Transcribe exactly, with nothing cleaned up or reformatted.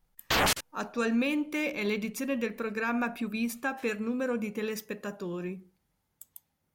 Attualmente è l'edizione del programma più vista per numero di telespettatori.